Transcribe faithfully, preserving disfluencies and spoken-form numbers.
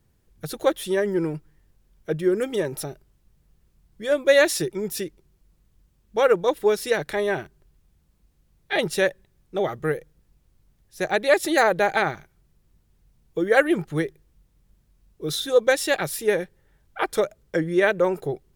asukɔtwea nwunu aduonu mmiɛnsa. Wiem bɛyɛ hye nti bɔrebɔfoɔ si akan a ɛnkyɛ na wabere. Sɛ adeɛ kye yɛ ada a owia rempue. Osuo bɛhyɛ aseɛ atɔ awia dɔnko.